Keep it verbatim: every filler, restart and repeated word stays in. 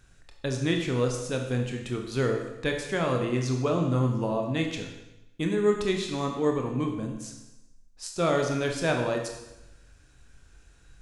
As naturalists have ventured to observe, dextrality is a well-known law of nature. In their rotational and orbital movements, stars and their satellites